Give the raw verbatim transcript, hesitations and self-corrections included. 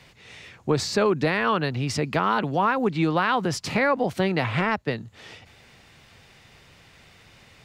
was so down, and he said, God, why would you allow this terrible thing to happen?